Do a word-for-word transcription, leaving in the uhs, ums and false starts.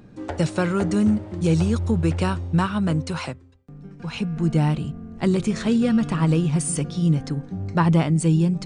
تفرد يليق بك مع من تحب. أحب داري التي خيمت عليها السكينة بعد أن زينت